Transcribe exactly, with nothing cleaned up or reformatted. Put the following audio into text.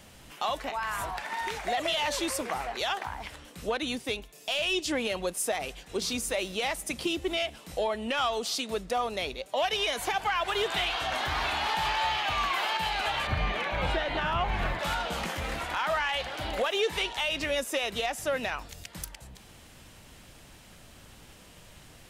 Okay. Wow. Let me ask you, Savaria. What do you think Adrienne would say? Would she say yes to keeping it, or no, she would donate it? Audience, help her out. What do you think? Said no? All right. What do you think Adrienne said, yes or no?